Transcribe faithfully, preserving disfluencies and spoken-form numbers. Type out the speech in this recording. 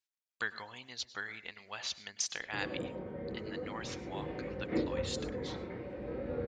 Burgoyne is buried in Westminster Abbey, in the north walk of the cloisters.